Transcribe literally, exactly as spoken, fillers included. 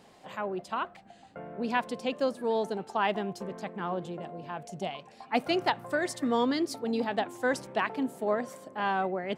how we talk. We have to take those rules and apply them to the technology that we have today. I think that first moment when you have that first back and forth uh, where it,